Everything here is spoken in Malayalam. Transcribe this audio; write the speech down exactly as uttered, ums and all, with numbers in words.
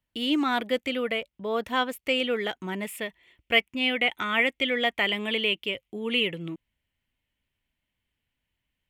ഈ മാർഗ്ഗത്തിലൂടെ ബോധാവസ്ഥയിലുള്ള മനസ്സ് പ്രജ്ഞയുടെ ആഴത്തിലുള്ള തലങ്ങളിലേക്ക് ഊളിയിടുന്നു.